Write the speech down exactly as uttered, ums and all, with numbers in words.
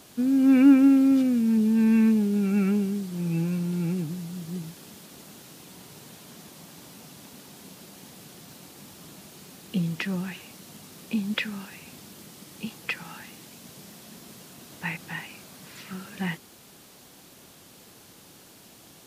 Enjoy, enjoy, enjoy. Bye bye, Fu Lan.